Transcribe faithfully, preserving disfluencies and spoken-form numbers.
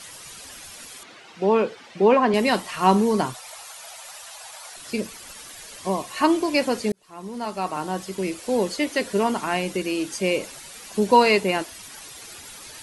뭘, 뭘 하냐면 다문화. 지금 어, 한국에서 지금 다문화가 많아지고 있고 실제 그런 아이들이 제 국어에 대한